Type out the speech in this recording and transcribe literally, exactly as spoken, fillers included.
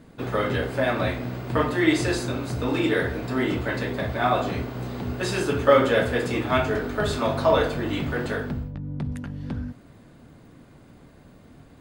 The Project family, from three D Systems, the leader in three D printing technology. This is the ProJet fifteen hundred personal color three D printer.